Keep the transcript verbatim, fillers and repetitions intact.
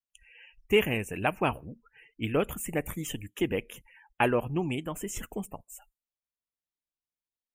Thérèse Lavoie-Roux est l'autre sénatrice du Québec alors nommée dans ces circonstances.